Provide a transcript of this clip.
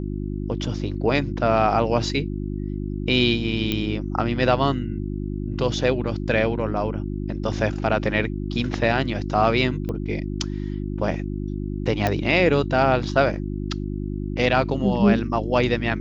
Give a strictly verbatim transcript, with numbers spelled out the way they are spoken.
ocho cincuenta, algo así. Y a mí me daban dos euros, tres euros la hora. Entonces, para tener quince años estaba bien porque, pues, tenía dinero, tal, ¿sabes? Era como uh-huh. el más guay de mi